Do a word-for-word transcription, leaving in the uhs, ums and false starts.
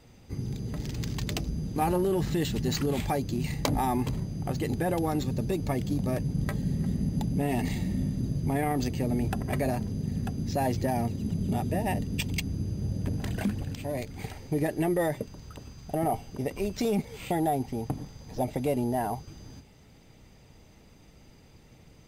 A lot of little fish with this little pikey. Um, I was getting better ones with the big pikey, but man, my arms are killing me. I gotta size down. Not bad. Alright, we got number, I don't know, either eighteen or nineteen, because I'm forgetting now.